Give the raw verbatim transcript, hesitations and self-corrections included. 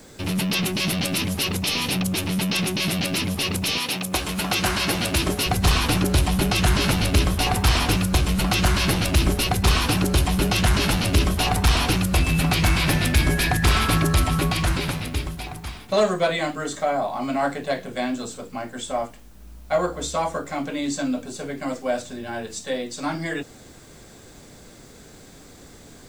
Hello everybody, I'm Bruce Kyle. I'm an architect evangelist with Microsoft. I work with software companies in the Pacific Northwest of the United States, and I'm here to